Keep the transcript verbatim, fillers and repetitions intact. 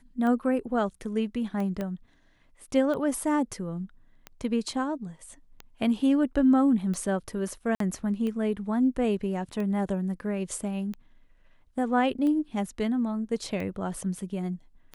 no great wealth to leave behind him. Still it was sad to him to be childless, and he would bemoan himself to his friends when he laid one baby after another in the grave, saying, "The lightning has been among the cherry blossoms again.